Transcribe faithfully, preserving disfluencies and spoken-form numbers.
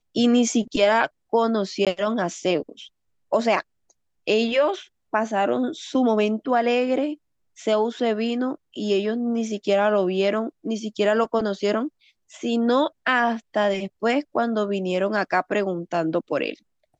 y ni siquiera conocieron a Zeus. O sea, ellos pasaron su momento alegre, Zeus se vino y ellos ni siquiera lo vieron, ni siquiera lo conocieron, sino hasta después cuando vinieron acá preguntando por él.